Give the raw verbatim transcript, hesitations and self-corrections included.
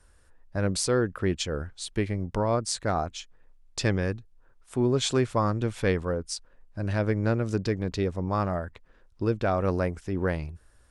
An absurd creature, speaking broad Scotch, timid, foolishly fond of favorites, and having none of the dignity of a monarch, lived out a lengthy reign.